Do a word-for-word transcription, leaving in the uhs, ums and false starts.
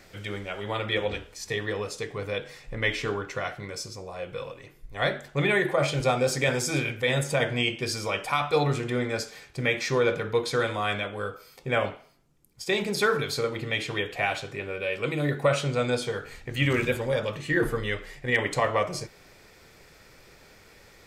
of doing that. We want to be able to stay realistic with it and make sure we're tracking this as a liability. All right, let me know your questions on this. Again, this is an advanced technique. This is like top builders are doing this to make sure that their books are in line, that we're, you know, staying conservative so that we can make sure we have cash at the end of the day. Let me know your questions on this, or if you do it a different way, I'd love to hear from you. And again, we talk about this